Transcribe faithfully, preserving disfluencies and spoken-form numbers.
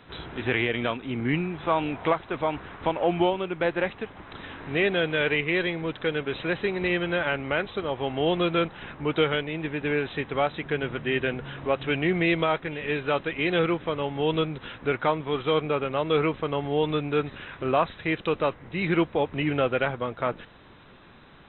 Is de regering dan immuun van klachten van, van omwonenden bij de rechter? Nee, een regering moet kunnen beslissingen nemen en mensen of omwonenden moeten hun individuele situatie kunnen verdedigen. Wat we nu meemaken is dat de ene groep van omwonenden er kan voor zorgen dat een andere groep van omwonenden last heeft totdat die groep opnieuw naar de rechtbank gaat.